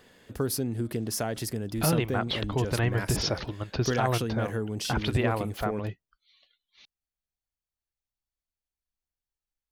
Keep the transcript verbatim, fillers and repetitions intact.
A person who can decide she's going to do Early something maps and record just the name of this settlement as Allentown, actually met her when she after was the Allen family.